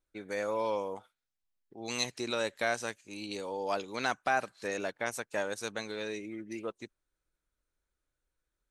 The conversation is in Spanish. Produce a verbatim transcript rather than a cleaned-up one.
y veo un estilo de casa aquí o alguna parte de la casa que a veces vengo yo y digo, tipo,